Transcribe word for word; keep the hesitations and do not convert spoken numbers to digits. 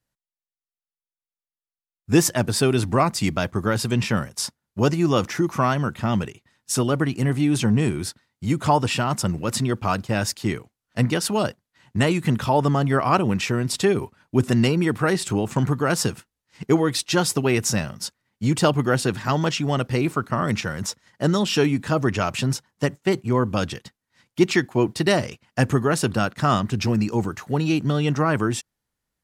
This episode is brought to you by Progressive Insurance. Whether you love true crime or comedy, celebrity interviews or news, you call the shots on what's in your podcast queue. And guess what? Now you can call them on your auto insurance too with the Name Your Price tool from Progressive. It works just the way it sounds. You tell Progressive how much you want to pay for car insurance, and they'll show you coverage options that fit your budget. Get your quote today at progressive dot com to join the over twenty-eight million drivers.